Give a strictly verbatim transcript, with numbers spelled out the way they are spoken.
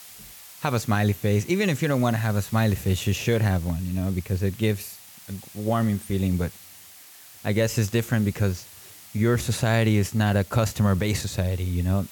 have a smiley face. Even if you don't want to have a smiley face, you should have one, you know, because it gives a warming feeling. But I guess it's different because your society is not a customer-based society, you know.